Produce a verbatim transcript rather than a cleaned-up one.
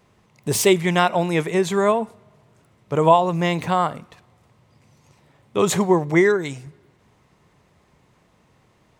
the Savior not only of Israel, but of all of mankind. Those who were weary,